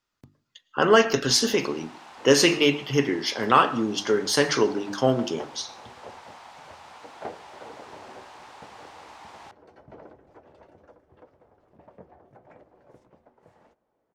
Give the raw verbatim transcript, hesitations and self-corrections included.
Unlike the Pacific League, designated hitters are not used during Central League home games.